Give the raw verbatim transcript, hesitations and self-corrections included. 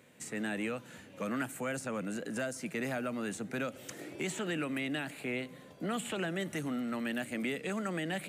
escenario con una fuerza, bueno, ya, ya si querés hablamos de eso, pero eso del homenaje no solamente es un homenaje en video, es un homenaje